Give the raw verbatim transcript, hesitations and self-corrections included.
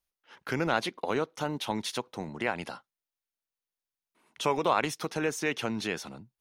그는 아직 어엿한 정치적 동물이 아니다. 적어도 아리스토텔레스의 견지에서는